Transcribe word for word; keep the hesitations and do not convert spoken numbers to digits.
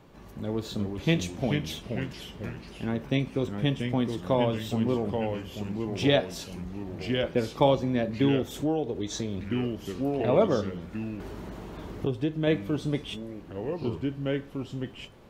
There was some was pinch some points, pinch points, and I think those and pinch think points those caused pinch some, little caused some little jets, some little jets that are causing that dual jets. swirl that we've seen. Dual swirl. However, dual. those did make for some. However, those did make for some.